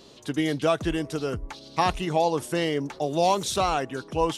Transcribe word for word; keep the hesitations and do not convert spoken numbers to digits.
to be inducted into the Hockey Hall of Fame alongside your close